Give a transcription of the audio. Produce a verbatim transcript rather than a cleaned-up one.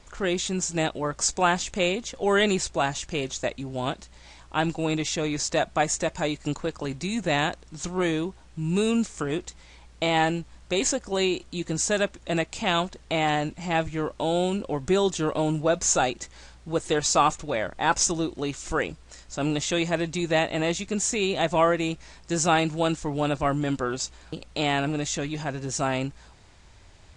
Creations Network splash page, or any splash page that you want. I'm going to show you step by step how you can quickly do that through Moonfruit, and basically you can set up an account and have your own or build your own website with their software, absolutely free. So I'm going to show you how to do that, and as you can see, I've already designed one for one of our members, and I'm going to show you how to design